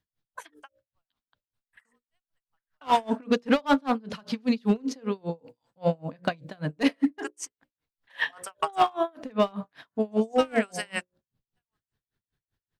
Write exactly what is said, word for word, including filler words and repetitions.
어 그리고 들어간 사람들 다 기분이 좋은 채로 어 약간 있다는데. 그치. 맞아, 맞아. 아 대박. 어. 요새